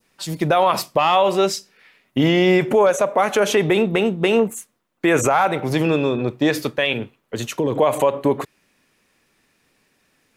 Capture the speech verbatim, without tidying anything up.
tive que dar umas pausas. E, pô, essa parte eu achei bem, bem, bem pesada. Inclusive no, no texto tem... A gente colocou a foto tua